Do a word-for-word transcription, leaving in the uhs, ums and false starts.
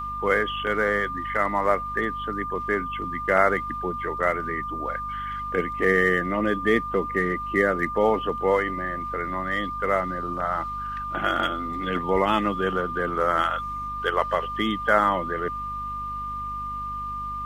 può essere, diciamo, all'altezza di poter giudicare chi può giocare dei due, perché non è detto che chi è a riposo poi, mentre non entra nella, eh, nel volano del, del, della partita o delle